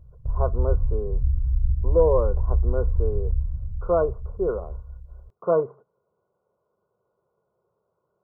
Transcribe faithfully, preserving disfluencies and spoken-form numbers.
have mercy. Lord, have mercy. Christ, hear us. Christ,